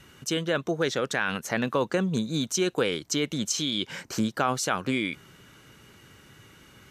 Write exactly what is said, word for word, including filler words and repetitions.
兼任部会首长才能够跟民意接轨、接地气，提高效率。